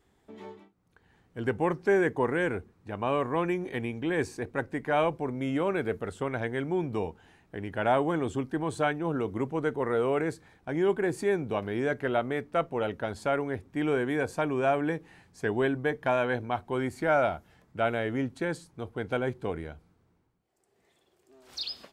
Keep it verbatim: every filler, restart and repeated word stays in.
El deporte de correr, llamado running en inglés, es practicado por millones de personas en el mundo. En Nicaragua, en los últimos años, los grupos de corredores han ido creciendo a medida que la meta por alcanzar un estilo de vida saludable se vuelve cada vez más codiciada. Dana de Vilches nos cuenta la historia.